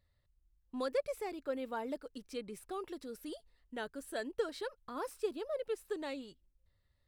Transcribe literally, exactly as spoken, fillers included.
మొదటిసారి కొనేవాళ్ళకు ఇచ్చే డిస్కౌంట్లు చూసి నాకు సంతోషం, ఆశ్చర్యం అనిపిస్తున్నాయి.